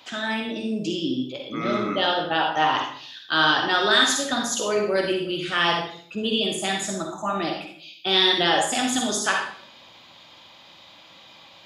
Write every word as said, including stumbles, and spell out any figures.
Time indeed, no Mm. doubt about that. Uh, now, last week on Storyworthy, we had comedian Samson McCormick, and uh, Samson was talking